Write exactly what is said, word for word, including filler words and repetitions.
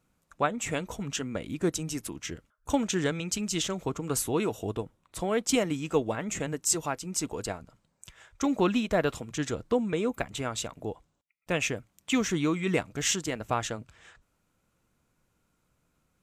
完全控制每一个经济组织，控制人民经济生活中的所有活动，从而建立一个完全的计划经济国家呢？中国历代的统治者都没有敢这样想过。但是就是由于两个事件的发生，